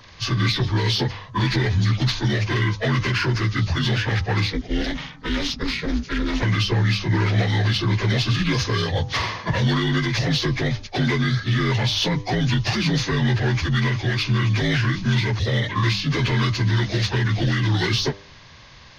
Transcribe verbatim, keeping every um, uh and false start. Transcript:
Cédé sur place, l'auteur du coup de feu mortel Henrietta Choc a été prise en charge par les secours. L'inspection générale des services de la gendarmerie s'est notamment saisie de l'affaire. Un Moléonais de trente-sept ans, condamné hier à cinq ans de prison ferme par le tribunal correctionnel d'Angers, nous apprend le site internet de Le Confrère du Courrier de l'Ouest.